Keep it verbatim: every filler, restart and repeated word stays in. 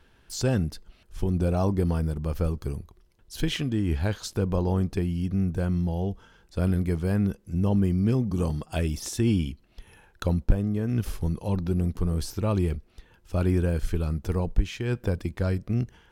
Prozent von der allgemeinen Bevölkerung. Zwischen die höchste belohnte Jiden dem Mal seinen Gewinn Nomi Milgrom A C, Companion von Ordnung von Australien, für ihre philanthropische Tätigkeiten